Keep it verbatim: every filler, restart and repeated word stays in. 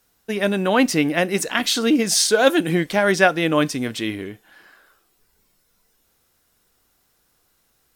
an anointing, and it's actually his servant who carries out the anointing of Jehu.